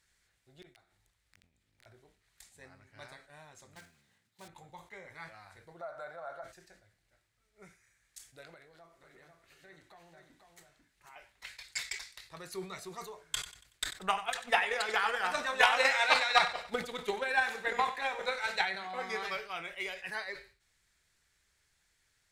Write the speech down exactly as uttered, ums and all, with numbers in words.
ยื่นอันนี้ปุ๊บเซ็นมาจากสำนักมันคงบล็อกเกอร์นะเสร็จปุ๊บเดินเข้ามาก็ชิดๆหน่อยเดินเข้าไปนี่ก็ต้องเดี๋ยวได้หยิบกล้องนะหยิบกล้องนะถ่ายทำเป็นซูมหน่อยซูมเข้าซูมดอกใหญ่เลยเหรอยาวเลยเหรอต้องยาวเลยอะไรยาวๆมึงจุ๋มไม่ได้มึงเป็นบล็อกเกอร์มึงต้องอันใหญ่หน่อยต้องยืนไปก่อนเลยไอ้ถ้าไอ้